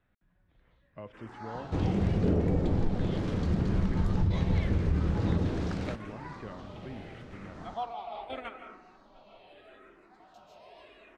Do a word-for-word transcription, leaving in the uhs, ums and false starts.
After twelve, and one car, please.